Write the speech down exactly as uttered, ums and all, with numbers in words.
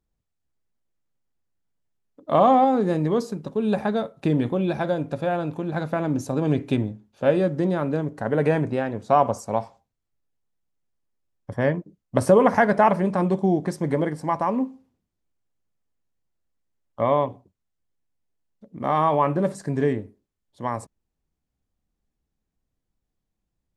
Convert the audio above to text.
اه آه، يعني بص، انت كل حاجه كيمياء، كل حاجه انت فعلا كل حاجه فعلا بنستخدمها من الكيمياء، فهي الدنيا عندنا متكعبله جامد يعني، وصعبه الصراحه. انت فاهم؟ بس اقول لك حاجه، تعرف ان انت عندكم قسم الجمارك، سمعت عنه؟ اه. اه، وعندنا في اسكندريه. سمعت.